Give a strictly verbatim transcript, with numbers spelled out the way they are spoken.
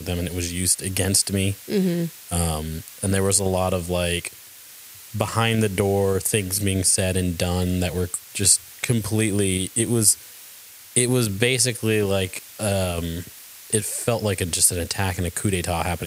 them and it was used against me. Mm-hmm. Um, and there was a lot of like behind the door things being said and done that were just completely, it was, it was basically like, um, it felt like a, just an attack and a coup d'etat happening